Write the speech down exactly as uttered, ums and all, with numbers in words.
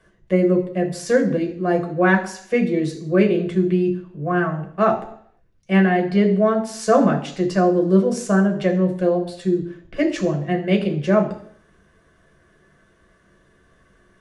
They looked absurdly like wax figures waiting to be wound up. And I did want so much to tell the little son of General Phillips to pinch one and make him jump.